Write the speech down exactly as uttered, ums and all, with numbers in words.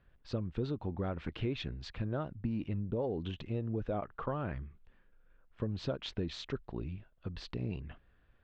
Some physical gratifications cannot be indulged in without crime. From such they strictly abstain.